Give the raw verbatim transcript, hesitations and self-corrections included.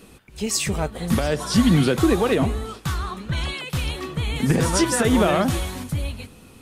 Qu'est-ce que tu racontes? Bah Steve il nous a tout dévoilé hein. Steve ça y va hein.